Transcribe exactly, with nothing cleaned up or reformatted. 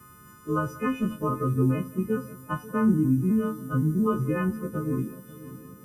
Les caixes fortes domèstiques estan dividides en dues grans categories.